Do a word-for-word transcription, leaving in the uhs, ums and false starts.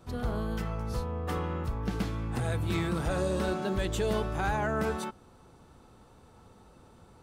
does. Have you heard the Mitchell parrot?